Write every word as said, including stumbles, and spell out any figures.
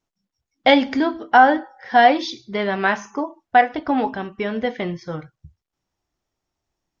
El club Al-Jaish de Damasco parte como campeón defensor.